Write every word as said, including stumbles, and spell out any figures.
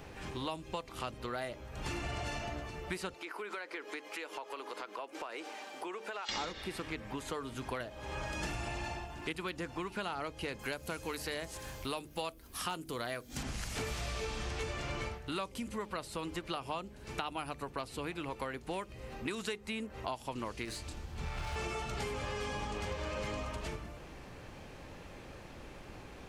লম্পট হাত দৌৰাই পিছত কিশোৰীগৰাকীৰ পিতৃয়ে সকলো কথা গম পাই গুৰুফেলা আৰক্ষী চকীত গোচৰ ৰুজু কৰে ইতিমধ্যে গুৰুফেলা আৰক্ষীয়ে গ্ৰেপ্তাৰ কৰিছে লম্পট শান্তু ৰায়ক লখিমপুৰৰ পৰা সঞ্জীৱ লাহন তামাৰহাটৰ পৰা শহীদুল হকৰ ৰিপৰ্ট নিউজ এইটিন অসম নৰ্থ ইষ্ট